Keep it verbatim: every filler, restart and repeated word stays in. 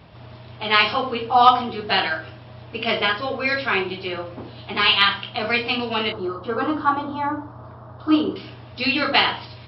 And I hope we all can do better, because that's what we're trying to do. And I ask every single one of you, if you're going to come in here, please do your best.